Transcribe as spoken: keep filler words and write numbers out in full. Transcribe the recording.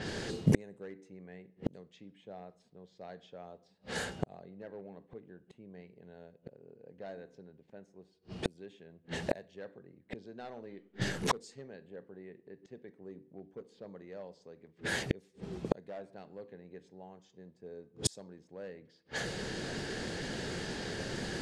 being a great teammate, no cheap shots, no side shots. Uh, you never want to put your teammate in a, a, a guy that's in a defenseless position at jeopardy, because it not only puts him at jeopardy, it, it typically will put somebody else. Like if, if a guy's not looking, he gets launched into somebody's legs.